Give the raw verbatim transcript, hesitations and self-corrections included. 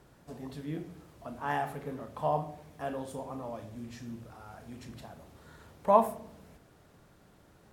an interview on i african dot com and also on our YouTube uh, YouTube channel. Prof